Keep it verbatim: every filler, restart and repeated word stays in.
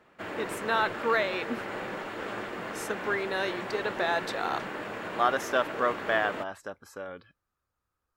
It's not great. Sabrina, you did a bad job. A lot of stuff broke bad last episode.